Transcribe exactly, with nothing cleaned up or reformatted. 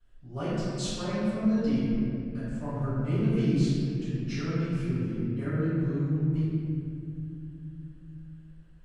Light sprang from the deep, and from her native east to journey through the airy blue